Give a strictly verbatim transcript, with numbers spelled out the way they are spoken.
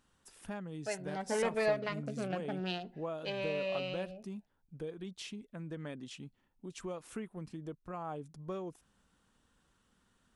families Poi that suffered in this way were e... the Alberti, the Ricci and the Medici, which were frequently deprived both